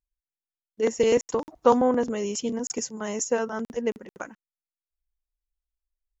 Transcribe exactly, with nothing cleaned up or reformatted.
Desde esto, toma unas medicinas que su maestra Dante le prepara.